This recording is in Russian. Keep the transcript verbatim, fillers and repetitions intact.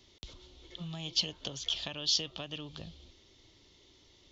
моя чертовски хорошая подруга